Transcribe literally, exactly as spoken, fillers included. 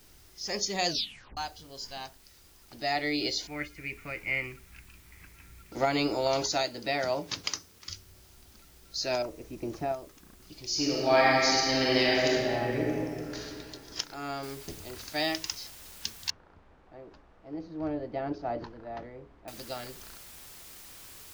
Since it has collapsible stock, the battery is forced to be put in running alongside the barrel. So, if you can tell, you can see the wiring system in there for the battery. Um, in fact, I, and this is one of the downsides of the battery, of the gun.